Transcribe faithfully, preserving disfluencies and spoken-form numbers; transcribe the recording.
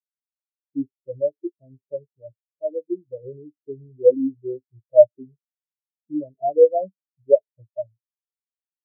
His dramatic entrance was probably the only thing really worth impressing to an otherwise drab performance.